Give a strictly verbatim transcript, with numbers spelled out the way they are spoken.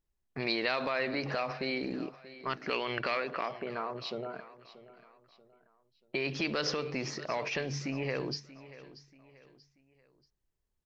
Meera by भी काफी, मतलब उनका भी काफी नाम सुना है। एक ही बस वो तीस ऑप्शन सी है उस।